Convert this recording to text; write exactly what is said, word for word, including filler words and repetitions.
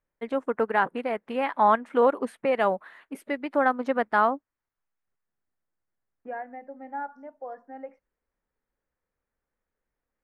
जो फोटोग्राफी रहती है ऑन फ्लोर उस पे रहो। इस पे भी थोड़ा मुझे बताओ। यार मैं तुम्हें ना अपने पर्सनल